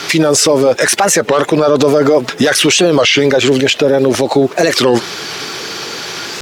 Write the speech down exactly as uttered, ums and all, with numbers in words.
finansowe. Ekspansja Parku Narodowego, jak słyszymy, ma sięgać również terenów wokół elektrowni.